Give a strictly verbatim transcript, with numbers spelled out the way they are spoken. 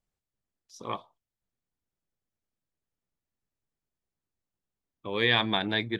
الصراحه. هو ايه يا عم عنها كبير